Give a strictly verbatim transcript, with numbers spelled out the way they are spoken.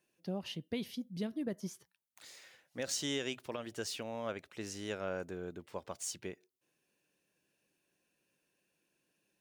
chez Payfit. Bienvenue Baptiste. Merci Eric pour l'invitation, avec plaisir de, de pouvoir participer.